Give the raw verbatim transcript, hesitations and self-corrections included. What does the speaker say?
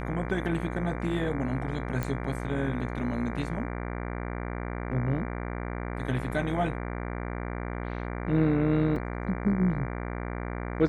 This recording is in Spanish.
¿Cómo te califican a ti, eh, bueno, un curso de precio puede ser el electromagnetismo? Ujú. ¿Te califican igual? Mm, Pues